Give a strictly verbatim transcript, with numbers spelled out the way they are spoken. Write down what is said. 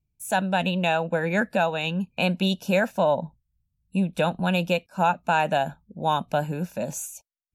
somebody know where you're going and be careful. You don't want to get caught by the Wampa Hoofus.